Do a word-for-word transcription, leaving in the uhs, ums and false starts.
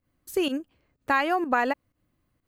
ᱥᱤᱝ ᱛᱟᱭᱚᱢ ᱵᱟᱞᱟ